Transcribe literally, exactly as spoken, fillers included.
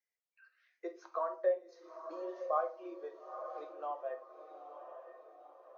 Its contents deal partly with trigonometry.